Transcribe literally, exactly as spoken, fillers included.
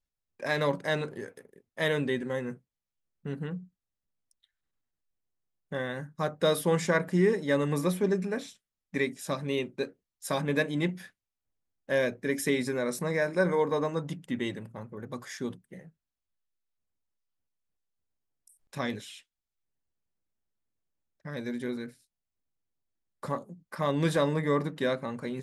En ort en en öndeydim aynen. Hı hı. He. Hatta son şarkıyı yanımızda söylediler. Direkt sahneye sahneden inip evet direkt seyircinin arasına geldiler ve orada adamla dip dibeydim kanka. Böyle bakışıyorduk yani. Tyler. Tyler Joseph. Ka- kanlı canlı gördük ya kanka.